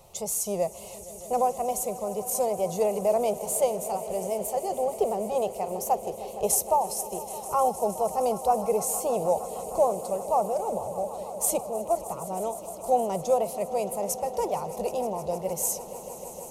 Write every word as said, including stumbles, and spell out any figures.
successive. Una volta messi in condizione di agire liberamente senza la presenza di adulti, i bambini che erano stati esposti a un comportamento aggressivo contro il povero uomo si comportavano con maggiore frequenza rispetto agli altri in modo aggressivo.